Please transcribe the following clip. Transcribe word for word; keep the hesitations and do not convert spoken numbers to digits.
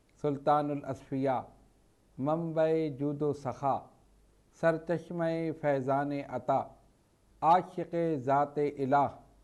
सुल्तानुल Asfiya, Mumbai judo सखा, सरचश्मे फैज़ान अता, आशिक़ ज़ात इलाह,